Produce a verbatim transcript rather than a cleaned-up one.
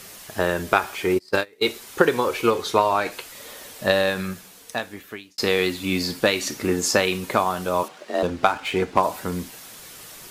um, battery, so it pretty much looks like um, every three series uses basically the same kind of um, battery, apart from